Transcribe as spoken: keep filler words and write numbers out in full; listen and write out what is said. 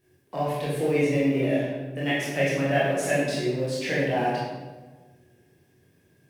After four years in India, the next place my dad got sent to was Trinidad.